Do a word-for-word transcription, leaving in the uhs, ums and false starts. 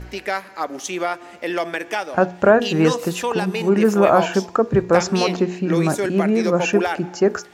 Отправь весточку. Вылезла ошибка при просмотре фильма Иви. В ошибке текст